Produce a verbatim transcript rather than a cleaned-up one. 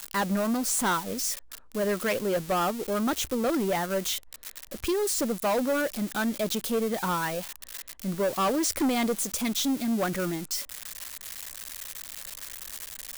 abnormal size, whether greatly above or much below the average, appeals to the vulgar and uneducated eye, and will always command its attention and wonderment.